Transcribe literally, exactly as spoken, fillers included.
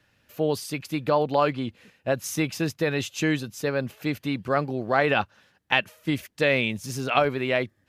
four sixty. Gold Logie at sixes. Dennis Chews at seven fifty. Brungle Raider at fifteens. This is over the eight